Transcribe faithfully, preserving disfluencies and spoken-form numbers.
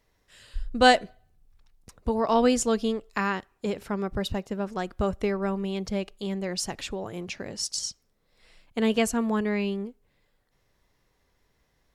But but we're always looking at it from a perspective of like both their romantic and their sexual interests. And I guess I'm wondering,